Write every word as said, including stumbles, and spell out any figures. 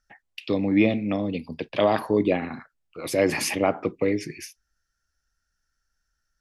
todo muy bien, ¿no? Ya encontré trabajo, ya, o sea, desde hace rato, pues, es,